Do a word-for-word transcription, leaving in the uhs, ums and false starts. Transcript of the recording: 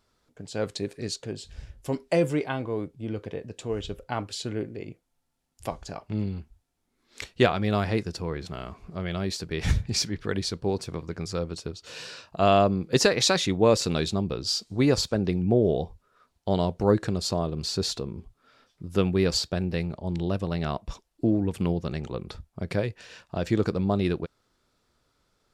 Conservative is because from every angle you look at it, the Tories have absolutely fucked up. Mm. Yeah, I mean, I hate the Tories now. I mean, I used to be used to be pretty supportive of the Conservatives. Um, it's it's actually worse than those numbers. We are spending more on our broken asylum system than we are spending on levelling up all of Northern England. Okay, uh, if you look at the money that we're